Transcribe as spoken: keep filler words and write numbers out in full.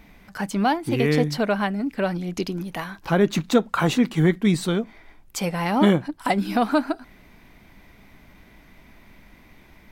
하지만 세계 예. 최초로 하는 그런 일들입니다. 달에 직접 가실 계획도 있어요? 제가요? 네. 아니요.